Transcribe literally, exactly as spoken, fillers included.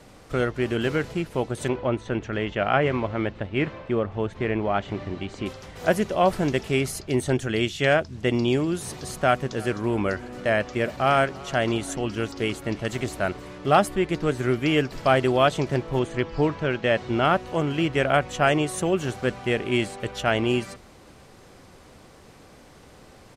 for Radio Liberty, focusing on Central Asia. I am Mohammed Tahir, your host here in Washington, D C. As is often the case in Central Asia, the news started as a rumor that there are Chinese soldiers based in Tajikistan. Last week it was revealed by the Washington Post reporter that not only there are Chinese soldiers, but there is a Chinese